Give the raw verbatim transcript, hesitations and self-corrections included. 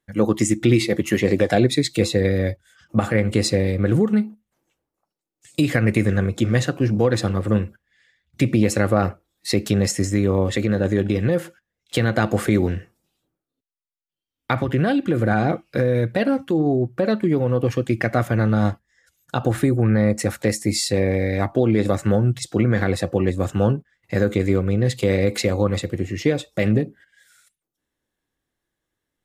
λόγω της διπλής επί της ουσίας εγκατάλειψης και σε Μπαχρέιν και σε Μελβούρνη. Είχαν τη δυναμική μέσα τους, μπόρεσαν να βρουν τι πήγε στραβά σε, εκείνες τις δύο, σε εκείνα τα δύο ντι εν εφ και να τα αποφύγουν. Από την άλλη πλευρά, ε, πέρα, του, πέρα του γεγονότος ότι κατάφεραν να αποφύγουν έτσι, αυτές τις ε, απώλειες βαθμών, τις πολύ μεγάλες απώλειες βαθμών, εδώ και δύο μήνες και έξι αγώνες επί της ουσίας, πέντε,